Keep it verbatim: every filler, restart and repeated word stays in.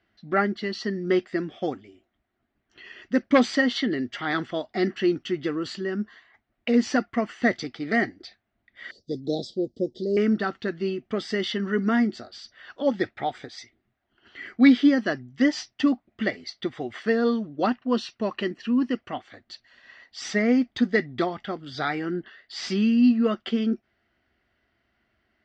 branches and make them holy. The procession and triumphal entry into Jerusalem is a prophetic event. The gospel proclaimed after the procession reminds us of the prophecy. We hear that this took place to fulfill what was spoken through the prophet. Say to the daughter of Zion, see your king